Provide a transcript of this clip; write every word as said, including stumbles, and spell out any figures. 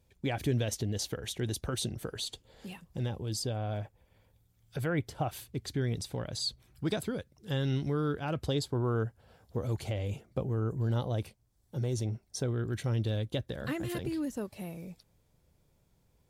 we have to invest in this first, or this person first. Yeah. And that was uh, a very tough experience for us. We got through it, and we're at a place where we're we're okay, but we're we're not like amazing. So we're we're trying to get there. I'm I happy think. with okay.